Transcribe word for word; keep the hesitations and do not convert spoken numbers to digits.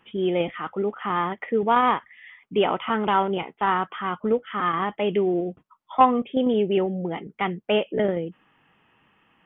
ทีเลยค่ะคุณลูกค้าคือว่าเดี๋ยวทางเราเนี่ยจะพาคุณลูกค้าไปดูห้องที่มีวิวเหมือนกันเป๊ะเลย